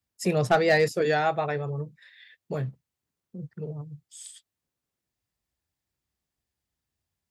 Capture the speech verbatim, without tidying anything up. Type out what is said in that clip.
Si no sabía eso, ya apaga y vámonos. Bueno, continuamos.